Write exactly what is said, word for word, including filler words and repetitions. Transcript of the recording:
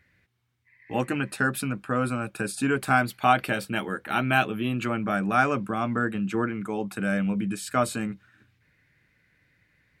Welcome to Terps and the Pros on the Testudo Times Podcast Network. I'm Matt Levine, joined by Lila Bromberg and Jordan Gold today, and we'll be discussing